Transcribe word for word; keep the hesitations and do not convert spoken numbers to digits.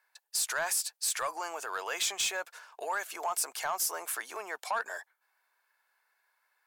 Stressed? Struggling with a relationship? Or if you want some counseling for you and your partner.